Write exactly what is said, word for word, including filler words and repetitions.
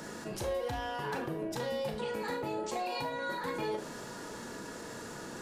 amince ya amince